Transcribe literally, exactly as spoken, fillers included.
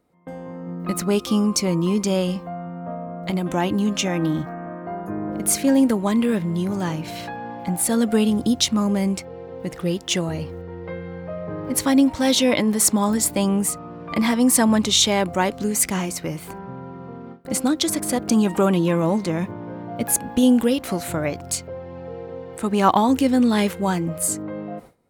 It's waking to a new day and a bright new journey. It's feeling the wonder of new life and celebrating each moment with great joy. It's finding pleasure in the smallest things and having someone to share bright blue skies with. It's not just accepting you've grown a year older, it's being grateful for it. For we are all given life once,